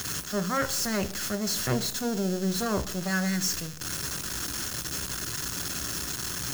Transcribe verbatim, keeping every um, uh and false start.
For heart's sake, for this face told her the result without asking.